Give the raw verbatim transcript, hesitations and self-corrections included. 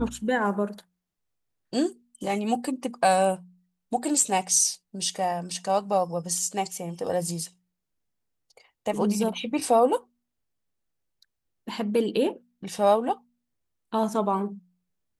مشبعة برضو. امم يعني ممكن تبقى، ممكن سناكس، مش ك مش كوجبة وجبة، بس سناكس يعني بتبقى لذيذة. طيب قولي لي، بالظبط. بتحبي الفراولة؟ بحب الايه؟ الفراولة. اه طبعا.